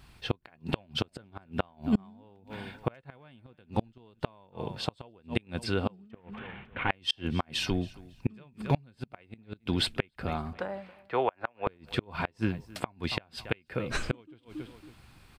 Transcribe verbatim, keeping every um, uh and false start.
所感动、所震撼到。然后回来台湾以后，等工作到稍稍稳定了之后，就开始买书。你知道，工程师白天就是读 spec 啊，对，就晚上我也就还是放不下 spec， 所以我就我就